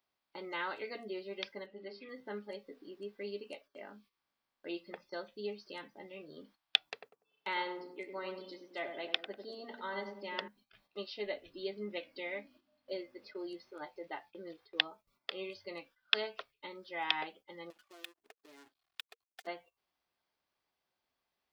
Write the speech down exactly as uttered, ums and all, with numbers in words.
And now what you're going to do is you're just going to position this someplace that's easy for you to get to, where you can still see your stamps underneath. And you're going to just start by clicking on a stamp. Make sure that V as in Victor is the tool you've selected. That's the move tool. And you're just going to click and drag and then close the stamp. Click